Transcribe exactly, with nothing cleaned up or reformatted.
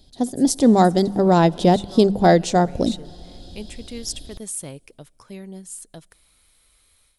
Hasn't Mister Marvin arrived yet? He inquired sharply. Introduced for the sake of clearness of